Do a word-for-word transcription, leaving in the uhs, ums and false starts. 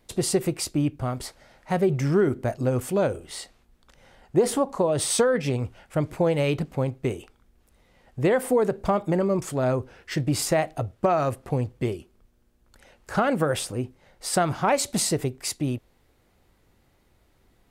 specific speed pumps have a droop at low flows. This will cause surging from point A to point B. Therefore, the pump minimum flow should be set above point B. Conversely, some high specific speed